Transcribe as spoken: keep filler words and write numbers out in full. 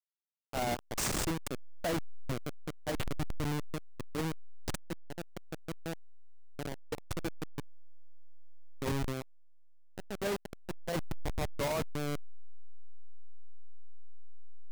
uh, sense of faith